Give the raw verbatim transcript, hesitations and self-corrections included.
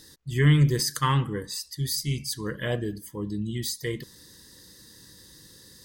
During this Congress, two seats were added for the new state.